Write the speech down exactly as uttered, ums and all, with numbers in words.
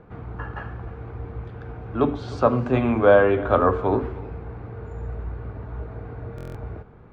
Looks something very colorful.